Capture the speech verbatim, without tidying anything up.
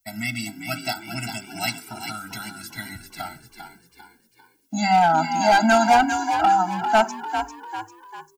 and maybe what that would have been like for her during this period of time. Yeah, yeah, no, that's, um, that's, that's, that's, that's